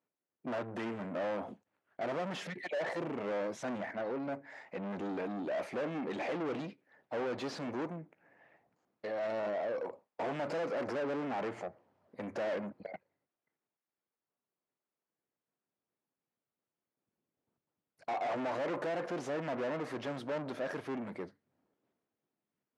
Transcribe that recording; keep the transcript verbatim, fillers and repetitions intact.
مات ديمون، اه. انا بقى مش فاكر اخر آه، ثانية احنا قلنا ان ال- الافلام الحلوة دي هو جيسون بورن. آه، هما ثلاث اجزاء ده اللي نعرفهم. انت انت- آه، هما غيروا كاركتر زي ما بيعملوا في جيمس بوند في اخر فيلم كده.